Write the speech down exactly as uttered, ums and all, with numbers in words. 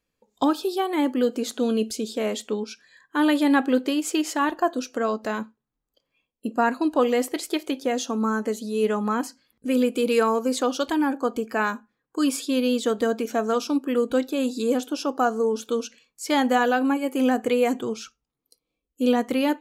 Όχι για να εμπλουτιστούν οι ψυχές τους, αλλά για να πλουτίσει η σάρκα τους πρώτα. Υπάρχουν πολλές θρησκευτικές ομάδες γύρω μας, δηλητηριώδεις όσο τα ναρκωτικά, που ισχυρίζονται ότι θα δώσουν πλούτο και υγεία στους οπαδούς τους σε αντάλλαγμα για τη λατρεία τους. Η λατρεία